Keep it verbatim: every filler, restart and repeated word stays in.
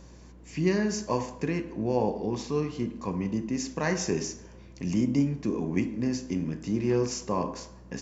fears of trade war also hit commodities prices leading to a weakness in materials stocks